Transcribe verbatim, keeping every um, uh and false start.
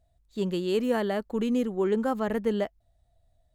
எங்க ஏரியால குடிநீர் ஒழுங்கா வர்றது இல்ல.